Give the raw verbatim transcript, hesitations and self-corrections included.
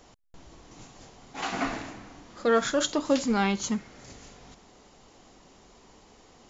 хорошо что хоть знаете